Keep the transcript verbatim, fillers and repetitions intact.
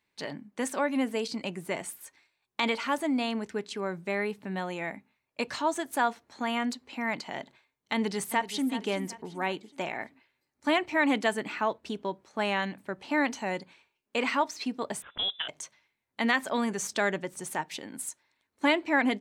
This organization exists, and it has a name with which you are very familiar. It calls itself Planned Parenthood, and the deception, and the deception begins deception. right there. Planned Parenthood doesn't help people plan for parenthood. It helps people escape it, and that's only the start of its deceptions. Planned Parenthood